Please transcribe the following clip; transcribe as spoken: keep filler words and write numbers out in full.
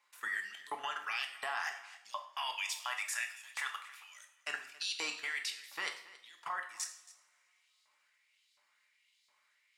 For your number one ride or die, you'll always find exactly what you're looking for. And with eBay Guaranteed Fit, your part is